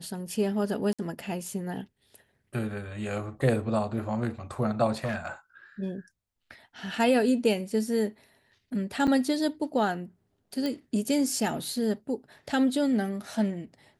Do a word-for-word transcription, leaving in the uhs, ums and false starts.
生气或者为什么开心呢？对对对，也 get 不到对方为什么突然道歉啊。嗯。还还有一点就是，嗯，他们就是不管，就是一件小事不，他们就能很